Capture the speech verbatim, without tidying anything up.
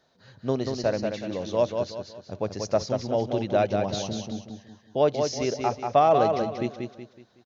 não necessariamente filosóficas, mas pode ser citação de uma autoridade, um assunto, pode ser a fala de um